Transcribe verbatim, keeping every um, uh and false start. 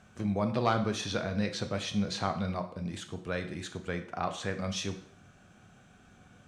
in Wonderland, which is an exhibition that's happening up in East Kilbride, East Kilbride Arts Centre, and she'll